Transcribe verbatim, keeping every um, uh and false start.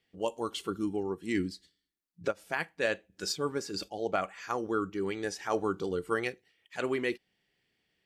what works for Google Reviews. The fact that the service is all about how we're doing this, how we're delivering it, how do we make